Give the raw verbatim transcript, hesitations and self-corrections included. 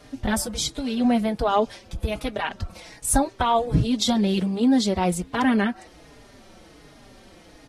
para substituir um eventual que tenha quebrado. São Paulo, Rio de Janeiro, Minas Gerais e Paraná